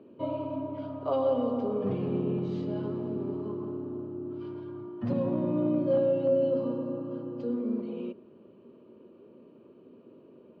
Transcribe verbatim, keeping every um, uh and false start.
और तुम शाम हो, तुम दर्द हो, तुम ही